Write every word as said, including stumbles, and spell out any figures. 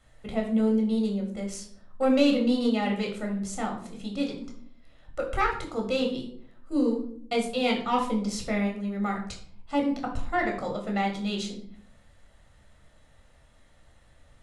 would have known the meaning of this, or made a meaning out of it for himself if he didn't. But practical Davy, who, as Anne often despairingly remarked, hadn't a particle of imagination,